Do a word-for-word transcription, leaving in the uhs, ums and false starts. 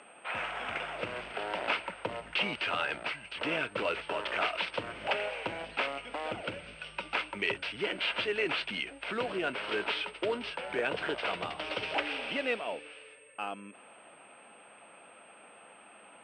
Tea Time, der Golf-Podcast. Mit Jens Zielinski, Florian Fritsch und Bernd Ritthammer. Wir nehmen auf am